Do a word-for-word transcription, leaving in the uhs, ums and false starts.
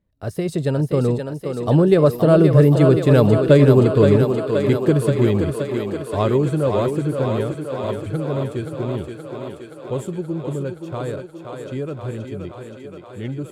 అశేష జనంతోనూ అమూల్య వస్త్రాలు ధరించి వచ్చిన ముత్తైదువులతోనూ ధిక్కరిసిపోయింది. ఆ రోజున వాసుది కన్య అభ్యంగనం చేసుకుని పసుపు కుంకుమల ఛాయ చీర ధరించింది. నిండు